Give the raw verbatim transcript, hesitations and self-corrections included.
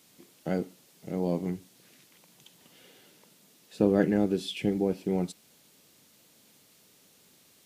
I I love him. So right now this Train Boy three one